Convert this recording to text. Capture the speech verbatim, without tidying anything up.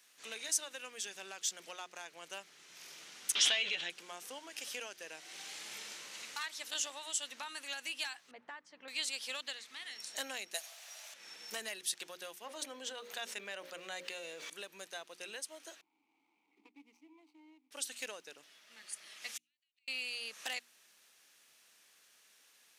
Εκλογές, αλλά δεν νομίζω ότι θα αλλάξουν πολλά πράγματα. Στα ίδια θα κοιμαθούμε και χειρότερα. Υπάρχει αυτός ο φόβος ότι πάμε δηλαδή για, μετά τις εκλογές για χειρότερες μέρες? Εννοείται. Δεν έλειψε και ποτέ ο φόβος. Νομίζω κάθε μέρα που περνάει και βλέπουμε τα αποτελέσματα, η πεποίθησή μας προς το χειρότερο. Μάλιστα. Πρέπει